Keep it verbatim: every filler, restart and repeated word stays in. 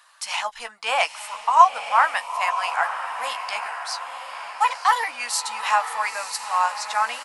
to help him dig, for all the Marmot family are great diggers. What other use do you have for those claws, Johnny?